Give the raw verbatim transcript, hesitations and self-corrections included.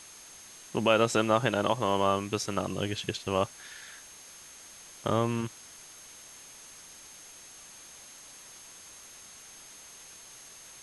Wobei das im Nachhinein auch nochmal ein bisschen eine andere Geschichte war. Ähm,